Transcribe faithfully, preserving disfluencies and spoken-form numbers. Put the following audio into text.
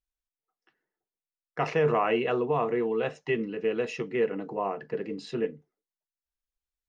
Gallai rai elwa reolaeth dyn lefelau siwgr yn y gwaed gydag inswlin.